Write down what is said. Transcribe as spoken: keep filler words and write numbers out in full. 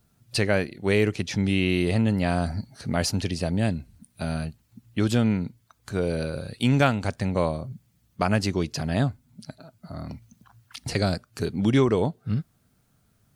제가 왜 이렇게 준비했느냐 그 말씀드리자면 어, 요즘 그 인강 같은 거 많아지고 있잖아요. 어, 제가 그 무료로 음?